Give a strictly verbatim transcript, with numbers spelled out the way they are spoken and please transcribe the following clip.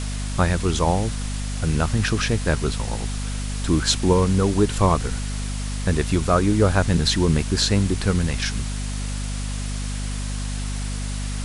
I have resolved, and nothing shall shake that resolve, to explore no whit farther, and if you value your happiness you will make the same determination.